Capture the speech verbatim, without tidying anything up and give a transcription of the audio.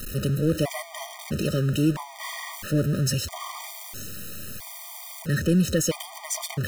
mit dem Brot der mit ihrer Umgebung wurden unsichtbar. Nachdem ich das Ergebnis